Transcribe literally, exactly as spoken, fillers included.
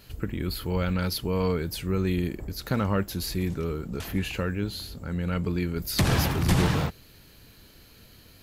pretty useful, and as well, it's really it's kind of hard to see the the fuse charges. I mean, I believe it's less visible.